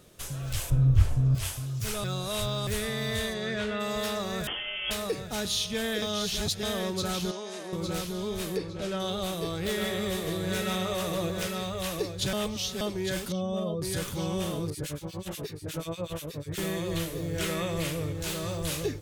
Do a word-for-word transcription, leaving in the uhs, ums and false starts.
عشق شستم ربو ربو الهی الهی چمشم یک کاسه خون الهی الهی